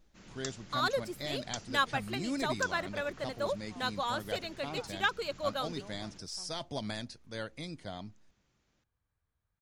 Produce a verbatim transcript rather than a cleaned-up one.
ఆలోచిస్తే నా పట్ల నీ చౌకబారు ప్రవర్తనతో నాకు ఆశ్చర్యం కంటే చిరాకు ఎక్కువగా ఉంది.